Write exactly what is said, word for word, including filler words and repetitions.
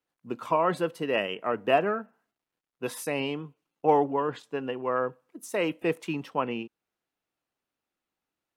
the cars of today are better, the same, or worse than they were, let's say, fifteen, twenty